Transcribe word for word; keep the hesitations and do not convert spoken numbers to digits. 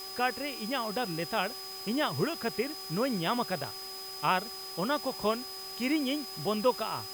Cart ᱨᱮ ᱤᱧᱟᱜ order ᱞᱮᱛᱟᱲ ᱤᱧᱟᱜ ᱦᱩᱲᱟᱹᱜ ᱠᱷᱟᱹᱛᱤᱨ ᱱᱚᱶᱟᱧ ᱧᱟᱢ ᱟᱠᱟᱫᱟ ᱟᱨ ᱚᱱᱟ ᱠᱚ ᱠᱷᱚᱱ ᱠᱤᱨᱤᱧ ᱤᱧ ᱵᱚᱱᱫᱚ ᱠᱟᱜᱼᱟ ᱾